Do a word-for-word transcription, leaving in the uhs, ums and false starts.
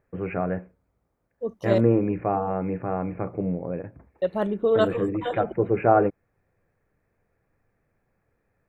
sociale. Ok. E a me mi fa, mi fa, mi fa commuovere. E parli con una Quando c'è il persona che... riscatto sociale.